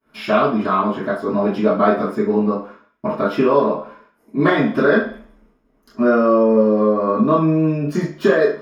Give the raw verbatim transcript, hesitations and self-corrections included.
diciamo, cioè cazzo nove giga al secondo, mortacci loro, mentre uh, non si, cioè,